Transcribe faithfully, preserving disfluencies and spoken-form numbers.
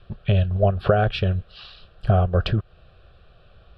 in one fraction um, or two